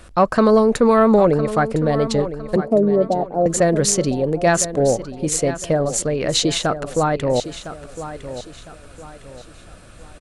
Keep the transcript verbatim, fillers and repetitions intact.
I'll come along tomorrow morning if I can manage it, and tell you about Alexandra City and the gas bore, he said carelessly as she shut the fly door.